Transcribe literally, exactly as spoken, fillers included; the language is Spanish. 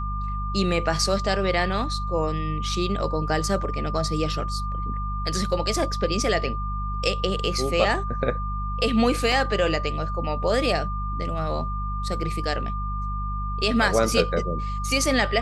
y me pasó a estar veranos con jean o con calza porque no conseguía shorts, por ejemplo. Entonces como que esa experiencia la tengo. Es, es, es fea, es muy fea, pero la tengo. Es como, podría de nuevo sacrificarme. Y es más, si, si es en la playa